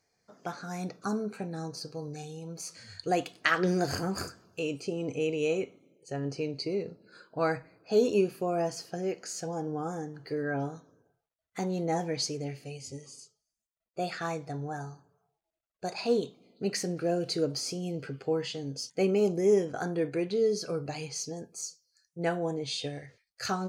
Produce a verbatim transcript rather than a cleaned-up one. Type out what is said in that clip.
behind unpronounceable names like eighteen eighty-eight seventeen two or hate you for us folks one one girl, and you never see their faces. They hide them well. But hate makes them grow to obscene proportions. They may live under bridges or basements. No one is sure. Concrete